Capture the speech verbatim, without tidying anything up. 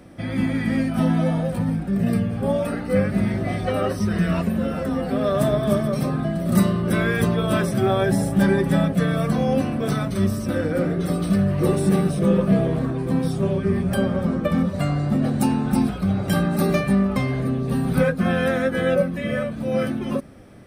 Porque mi vida se apaga, ella es la estrella que alumbra mi ser, yo sin su amor no soy nada. Detén el tiempo en tu